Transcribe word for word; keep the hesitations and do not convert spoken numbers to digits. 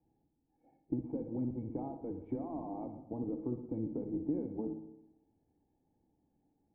He said when he got a job, one of the first things that he did was